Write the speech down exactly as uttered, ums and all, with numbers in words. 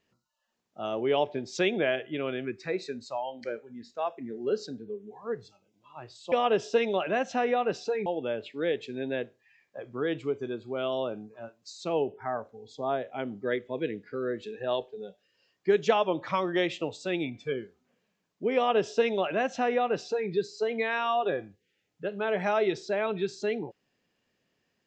Uh, we often sing that, you know, an invitation song, but when you stop and you listen to the words of it, my soul, you ought to sing like, that's how you ought to sing. Oh, that's rich. And then that, that bridge with it as well, and uh, so powerful. So I, I'm grateful. I've been encouraged and helped, and a good job on congregational singing too. We ought to sing like, that's how you ought to sing. Just sing out, and doesn't matter how you sound, just sing.